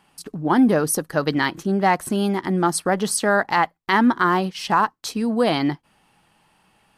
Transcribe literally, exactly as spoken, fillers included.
one dose of COVID nineteen vaccine and must register at mi shot to win